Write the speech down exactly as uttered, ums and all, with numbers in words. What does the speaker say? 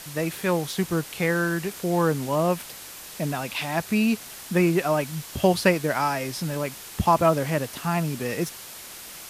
they feel super cared for and loved and like happy, they uh, like pulsate their eyes and they like pop out of their head a tiny bit. It's